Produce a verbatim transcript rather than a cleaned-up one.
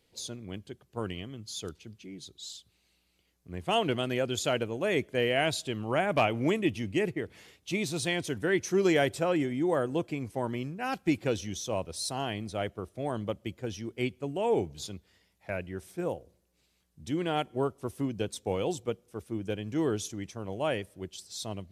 and went to Capernaum in search of Jesus. When they found him on the other side of the lake, they asked him, "Rabbi, when did you get here?" Jesus answered, "Very truly I tell you, you are looking for me not because you saw the signs I performed, but because you ate the loaves and had your fill. Do not work for food that spoils, but for food that endures to eternal life, which the Son of